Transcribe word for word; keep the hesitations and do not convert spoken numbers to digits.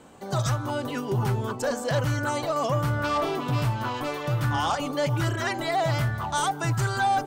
طعمنيو تزرينا يوم عينك الرني عبيت لك